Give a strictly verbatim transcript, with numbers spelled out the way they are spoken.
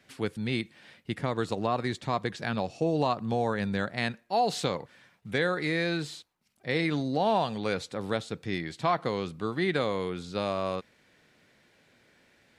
with Meat. He covers a lot of these topics and a whole lot more in there. And also, there is a long list of recipes, tacos, burritos, uh,